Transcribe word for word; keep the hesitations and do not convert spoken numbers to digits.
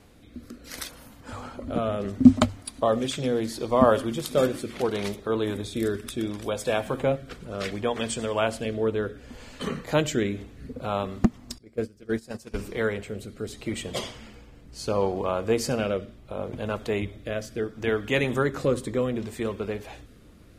Um, our missionaries of ours, we just started supporting earlier this year to West Africa. Uh, we don't mention their last name or their country um, because it's a very sensitive area in terms of persecution. So uh, they sent out a, uh, an update. Asked, they're, they're getting very close to going to the field, but they've